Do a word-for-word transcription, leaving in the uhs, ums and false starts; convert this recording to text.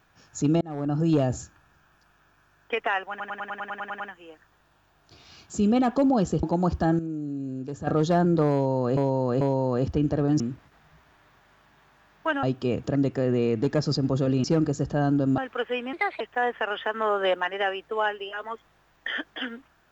Ximena, buenos días. ¿Qué tal? Bueno, bueno, bueno, bueno, bueno, buenos días. Ximena, ¿cómo es esto? ¿Cómo están desarrollando esta intervención? Bueno, hay que de, de, de casos en Pollolín que se está dando en... El procedimiento se está desarrollando de manera habitual, digamos,